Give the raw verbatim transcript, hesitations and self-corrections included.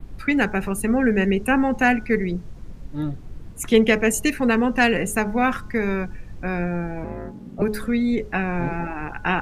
Autrui n'a pas forcément le même état mental que lui. Mmh. Ce qui est une capacité fondamentale, savoir que, heu, autrui, heu, a